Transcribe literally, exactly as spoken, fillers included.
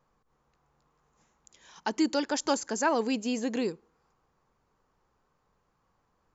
а ты только что сказала выйди из игры